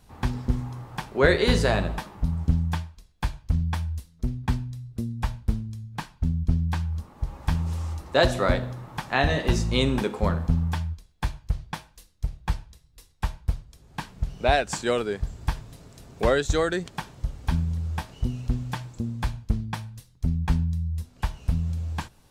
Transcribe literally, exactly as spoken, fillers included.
Where is Anna? That's right. Anna is in the corner. That's Jordi. Where is Jordi?